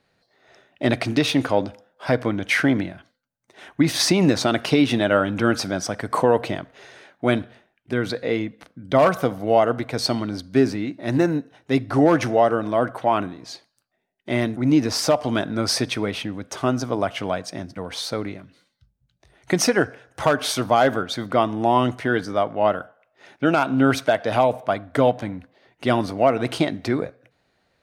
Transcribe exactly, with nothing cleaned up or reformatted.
and a condition called hyponatremia. We've seen this on occasion at our endurance events like a coral camp, when there's a dearth of water because someone is busy, and then they gorge water in large quantities. And we need to supplement in those situations with tons of electrolytes and or sodium. Consider parched survivors who've gone long periods without water. They're not nursed back to health by gulping gallons of water. They can't do it.